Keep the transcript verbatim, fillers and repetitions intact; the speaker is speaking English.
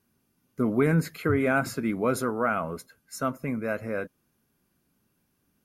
The wind's curiosity was aroused, something that had